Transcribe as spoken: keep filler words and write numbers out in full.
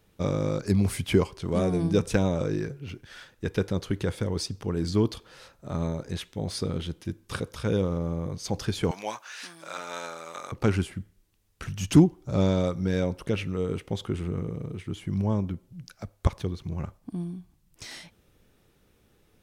euh, et mon futur, tu vois, mmh. de me dire tiens, il euh, y a peut-être un truc à faire aussi pour les autres. Euh, et je pense, euh, j'étais très très euh, centré sur moi. Mmh. Euh, pas que je suis plus du tout, euh, mais en tout cas, je, le, je pense que je, je le suis moins de, à partir de ce moment-là. Mmh.